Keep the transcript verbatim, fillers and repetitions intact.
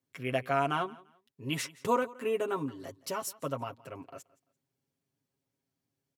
क्रीडकानां निष्ठुरक्रीडनं लज्जास्पदमात्रम् अस्ति।